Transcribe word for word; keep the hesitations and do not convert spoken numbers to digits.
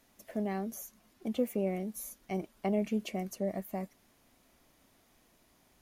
pronounce, interference, and energy transfer effect.